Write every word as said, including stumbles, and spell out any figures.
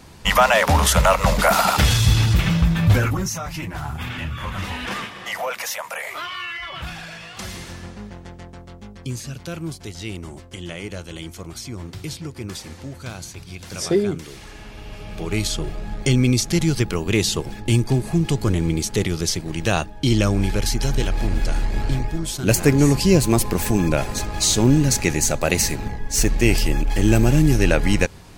y van a evolucionar nunca. Vergüenza ajena. Igual que siempre. Insertarnos de lleno en la era de la información es lo que nos empuja a seguir trabajando. Sí. Por eso, el Ministerio de Progreso, en conjunto con el Ministerio de Seguridad y la Universidad de La Punta, impulsan... Las tecnologías más profundas son las que desaparecen, se tejen en la maraña de la vida